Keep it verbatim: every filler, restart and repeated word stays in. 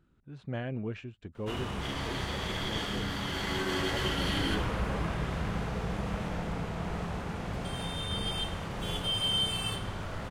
This man wishes to go to the